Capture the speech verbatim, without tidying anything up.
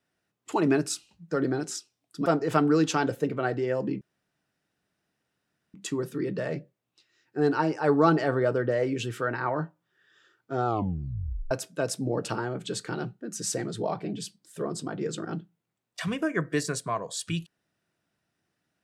twenty minutes, thirty minutes. So if, I'm, if I'm really trying to think of an idea, it'll be two or three a day. And then I, I run every other day, usually for an hour. Um, that's that's more time of just kind of, it's the same as walking, just throwing some ideas around. Tell me about your business model. Speak